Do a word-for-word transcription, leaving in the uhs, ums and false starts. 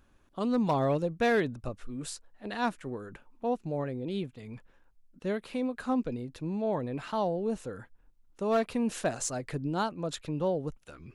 On the morrow they buried the papoose, and afterward, both morning and evening, there came a company to mourn and howl with her, though I confess I could not much condole with them.